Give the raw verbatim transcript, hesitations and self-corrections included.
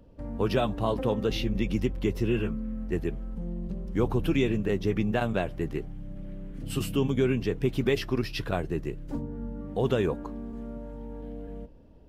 Hocam paltomda şimdi gidip getiririm dedim. Yok otur yerinde cebinden ver dedi. Sustuğumu görünce peki beş kuruş çıkar dedi. O da yok.